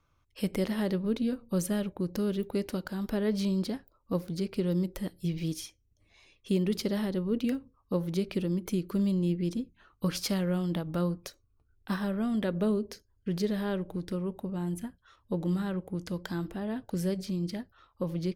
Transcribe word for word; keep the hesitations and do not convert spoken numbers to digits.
Hetere ahari buryo oze aha ruguuto orurikwetwa Kampala-Jinja ovuge kiromita ibiri. Hindukira ahari buryo ovuge kiromita ikumi niibiri ohike aha roundabout. Aha roundabout rugira aha ruguuto rw'okubanza ogume aha ruguuto Kampala kuza Jinja ovuge